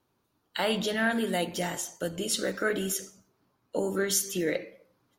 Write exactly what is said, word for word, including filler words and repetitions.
I generally like jazz, but this record is oversteered.